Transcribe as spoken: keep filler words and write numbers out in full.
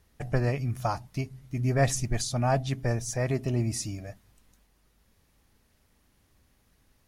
Interprete infatti di diversi personaggi per serie televisive.